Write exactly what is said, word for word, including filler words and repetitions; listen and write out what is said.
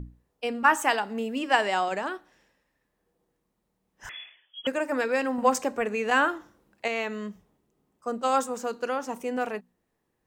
en base a la, mi vida de ahora, yo creo que me veo en un bosque perdida, eh, con todos vosotros, haciendo re-